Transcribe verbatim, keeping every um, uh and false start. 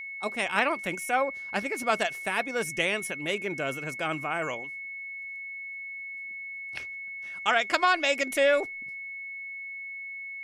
Okay, I don't think so. I think it's about that fabulous dance that Megan does that has gone viral. All right, come on, Megan, too.